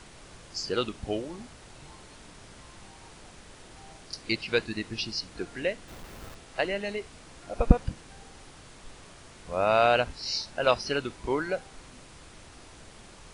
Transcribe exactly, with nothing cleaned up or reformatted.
celle de Paul. Et tu vas te dépêcher s'il te plaît. Allez, allez, allez. Hop, hop, hop. Voilà. Alors, c'est là de Paul.